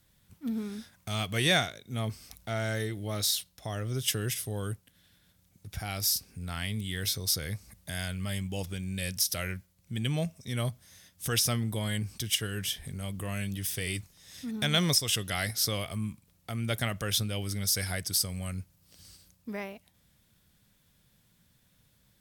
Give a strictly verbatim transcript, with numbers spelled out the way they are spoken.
Mm-hmm. Uh, but yeah, no, I was part of the church for the past nine years, I'll say, and my involvement in it started minimal. You know, first time going to church, you know, growing in your faith, mm-hmm. and I'm a social guy, so I'm I'm that kind of person that was gonna say hi to someone. Right.